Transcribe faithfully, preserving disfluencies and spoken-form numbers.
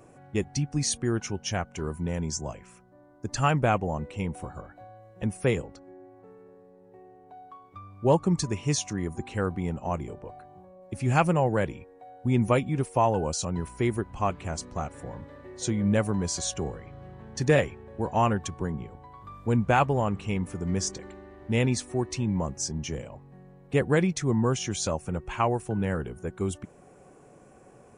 yet deeply spiritual chapter of Nanny's life. The time Babylon came for her, and failed. Welcome to the History of the Caribbean audiobook. If you haven't already, we invite you to follow us on your favorite podcast platform so you never miss a story. Today, we're honored to bring you When Babylon Came for the Mystic, Nanny's fourteen months in jail. Get ready to immerse yourself in a powerful narrative that goes beyond